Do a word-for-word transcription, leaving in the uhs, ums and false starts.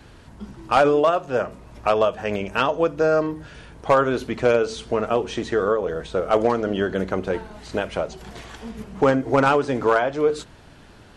I love them. I love hanging out with them. Part of it is because when, oh, she's here earlier, so I warned them you're going to come take snapshots. When when I was in graduate school,